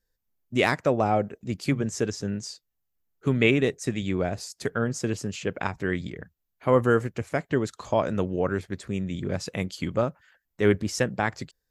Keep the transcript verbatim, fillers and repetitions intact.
The act allowed the Cuban citizens who made it to the U S to earn citizenship after a year. However, if a defector was caught in the waters between the U S and Cuba, they would be sent back to